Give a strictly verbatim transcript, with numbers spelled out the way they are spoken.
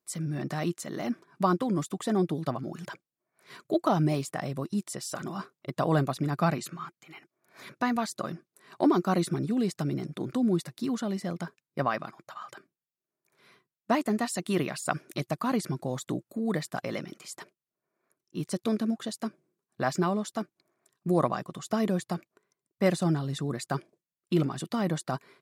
sen myöntää itselleen, vaan tunnustuksen on tultava muilta. Kukaan meistä ei voi itse sanoa, että olenpas minä karismaattinen. Päinvastoin, oman karisman julistaminen tuntuu muista kiusalliselta ja vaivaannuttavalta. Väitän tässä kirjassa, että karisma koostuu kuudesta elementistä. Itsetuntemuksesta, läsnäolosta, vuorovaikutustaidoista, persoonallisuudesta, ilmaisutaidosta